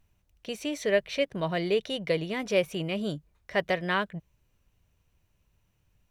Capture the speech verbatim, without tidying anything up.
किसी सुरक्षित मोहल्ले की गलियां जैसी नहीं, खतरनाक